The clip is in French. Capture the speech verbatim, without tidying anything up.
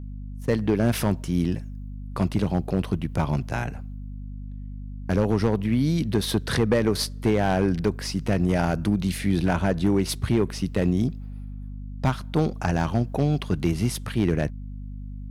celle de l'infantile quand il rencontre du parental. Alors aujourd'hui, de ce très bel ostéal d'Occitania, d'où diffuse la radio Esprit Occitanie, partons à la rencontre des esprits de la